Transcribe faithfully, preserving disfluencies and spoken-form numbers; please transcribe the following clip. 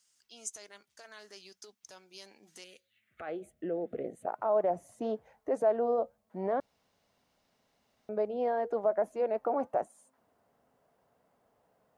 Instagram, canal de YouTube también de País Lobo Prensa. Ahora sí, te saludo. ¿No? Bienvenida de tus vacaciones, ¿cómo estás?